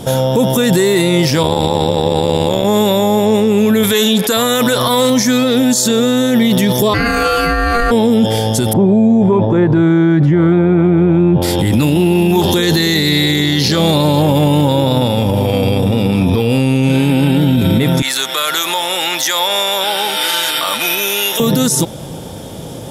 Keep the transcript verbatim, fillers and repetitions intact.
auprès des gens. Le véritable enjeu, celui du croyant, se trouve auprès de Dieu et non auprès des gens. Non, ne méprise pas le mendiant, amoureux de son